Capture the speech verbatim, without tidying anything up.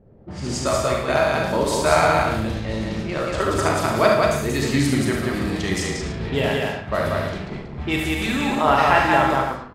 and stuff like that, most that, and, and you know, turtles have some wet wets. They just use them differently than J C. Yeah, yeah. Right, right. If you uh, had the opportunity